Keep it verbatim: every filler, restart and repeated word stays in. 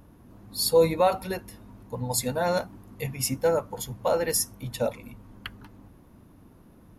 Zoe Bartlett, conmocionada, es visitada por sus padres y Charlie.